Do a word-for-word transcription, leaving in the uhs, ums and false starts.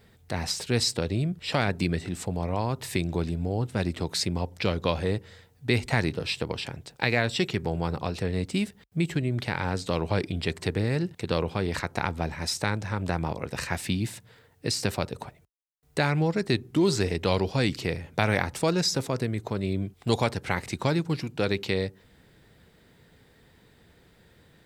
دسترس داریم شاید دیمتیل فومارات، فینگولیمود و ریتوکسیماب جایگاه بهتری داشته باشند. اگرچه که به عنوان آلترناتیو میتونیم که از داروهای اینجکتبل که داروهای خط اول هستند هم در موارد خفیف استفاده کنیم. در مورد دوز داروهایی که برای اطفال استفاده میکنیم نکات پرکتیکالی وجود داره که